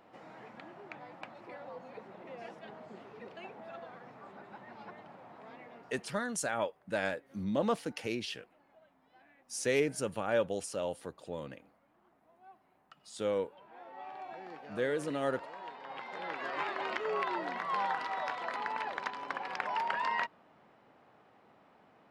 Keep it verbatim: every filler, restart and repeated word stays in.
It turns out that mummification saves a viable cell for cloning. So there is an article.